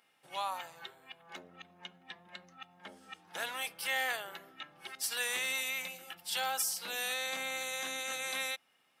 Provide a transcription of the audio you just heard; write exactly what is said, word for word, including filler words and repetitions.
Why? Then we can sleep, just sleep.